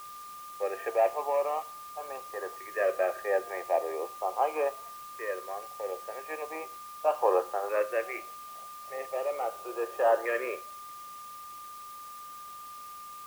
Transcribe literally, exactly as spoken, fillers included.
بارش برف و باران و مه گرفتگی در برخی از محورهای استانهای کرمان، خراسان جنوبی و خراسان رضوی. محور مسدود شهریاری